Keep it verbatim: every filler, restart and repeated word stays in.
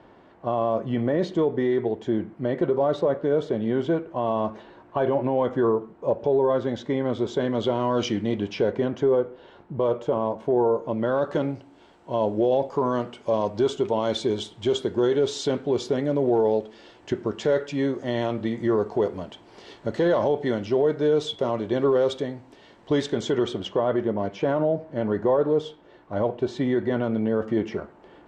Uh, you may still be able to make a device like this and use it. Uh, I don't know if your uh, polarizing scheme is the same as ours. You need to check into it. But uh, for American uh, wall current, uh, this device is just the greatest, simplest thing in the world to protect you and the, your equipment. Okay, I hope you enjoyed this, found it interesting. Please consider subscribing to my channel, and regardless, I hope to see you again in the near future.